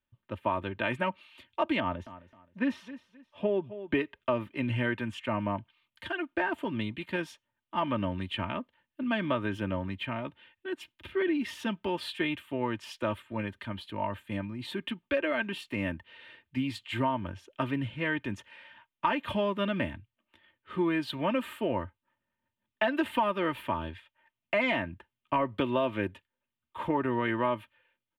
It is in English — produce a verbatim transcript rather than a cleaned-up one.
the father dies. Now, I'll be honest, this whole bit of inheritance drama kind of baffled me because I'm an only child and my mother's an only child. And it's pretty simple, straightforward stuff when it comes to our family. So to better understand these dramas of inheritance, I called on a man who is one of four and the father of five and our beloved Corduroy Rav,